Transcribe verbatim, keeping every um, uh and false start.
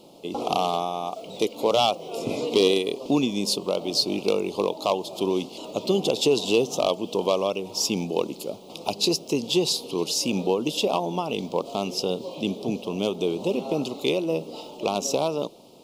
a decorat pe unii din supraviețuitorii Holocaustului, atunci acest gest a avut o valoare simbolică. Aceste gesturi simbolice au o mare importanță din punctul meu de vedere, pentru că ele lansează